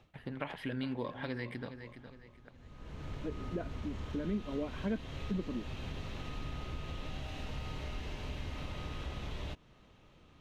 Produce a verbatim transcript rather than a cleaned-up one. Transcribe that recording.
فين راح فلامينجو او حاجه زي كده. لا فلامينجو هو حاجه شبه طبيعي.